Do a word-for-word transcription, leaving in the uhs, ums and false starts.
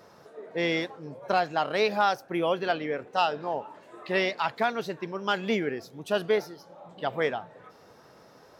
eh, tras las rejas, privados de la libertad, no, que acá nos sentimos más libres muchas veces que afuera.